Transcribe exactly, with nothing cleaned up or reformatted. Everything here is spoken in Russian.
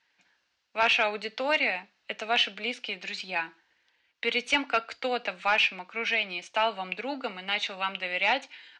Ваша аудитория – это ваши близкие друзья. Перед тем, как кто-то в вашем окружении стал вам другом и начал вам доверять,